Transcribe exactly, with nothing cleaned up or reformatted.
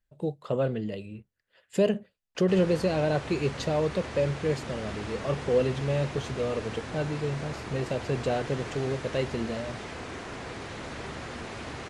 आपको खबर मिल जाएगी। फिर छोटे-छोटे से अगर आपकी इच्छा हो तो पैम्पलेट्स बनवा लीजिए और कॉलेज में कुछ दौर को चिपका दीजिए बस। मेरे हिसाब से ज़्यादातर बच्चों को पता ही चल जाएगा।